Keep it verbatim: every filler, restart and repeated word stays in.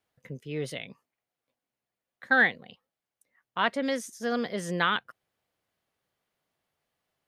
confusing. Currently, optimism is not